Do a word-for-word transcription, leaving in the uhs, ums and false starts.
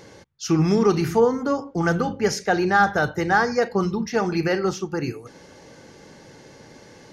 Sul muro di fondo una doppia scalinata a tenaglia conduce a un livello superiore.